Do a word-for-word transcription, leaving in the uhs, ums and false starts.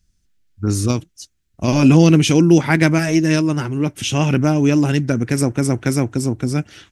بالظبط. اه، اللي هو انا مش هقول له حاجه بقى ايه ده، يلا انا هعمله لك في شهر بقى، ويلا هنبدا بكذا وكذا وكذا وكذا وكذا،